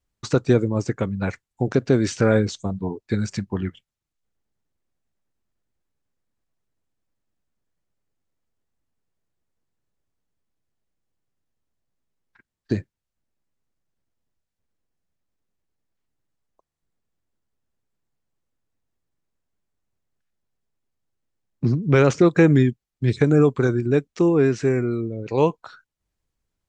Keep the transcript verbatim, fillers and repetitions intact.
gusta a ti además de caminar? ¿Con qué te distraes cuando tienes tiempo libre? Sí. Ujú. Verás, creo que mi, mi género predilecto es el rock